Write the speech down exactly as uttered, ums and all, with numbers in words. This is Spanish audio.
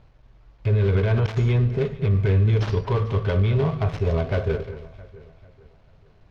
En el verano siguiente emprendió su corto camino hacia la cátedra.